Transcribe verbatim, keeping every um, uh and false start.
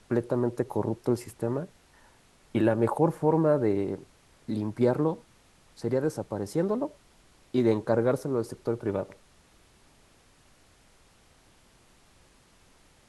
completamente corrupto el sistema y la mejor forma de limpiarlo sería desapareciéndolo y de encargárselo al sector privado.